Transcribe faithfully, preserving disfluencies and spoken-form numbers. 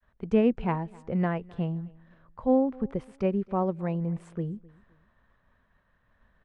The day passed and night came, cold with a steady fall of rain and sleet.